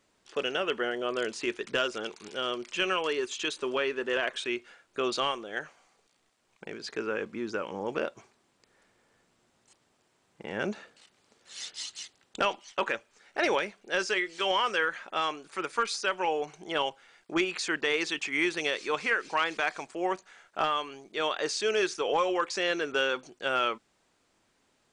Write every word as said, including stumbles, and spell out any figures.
put another bearing on there and see if it doesn't. Um, generally it's just the way that it actually goes on there. Maybe it's because I abused that one a little bit. And no, okay. Anyway, as they go on there, um, for the first several, you know, weeks or days that you're using it, you'll hear it grind back and forth. Um, you know, as soon as the oil works in and the uh,